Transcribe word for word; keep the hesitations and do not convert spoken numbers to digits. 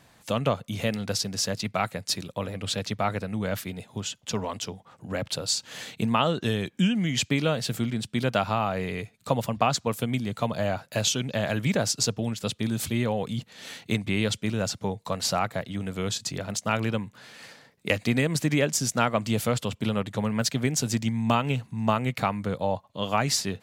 Thunder i handel, der sendte Serge Ibaka til Orlando. Serge Ibaka, der nu er at finde hos Toronto Raptors. En meget øh, ydmyg spiller, selvfølgelig en spiller, der har øh, kommer fra en basketballfamilie, kommer er, er søn af Alvidas Sabonis, der spillede flere år i N B A og spillede altså på Gonzaga University. Og han snakker lidt om, ja, det er nærmest det, de altid snakker om, de her førsteårsspillere, når de kommer ind. Man skal vende sig til de mange, mange kampe og rejse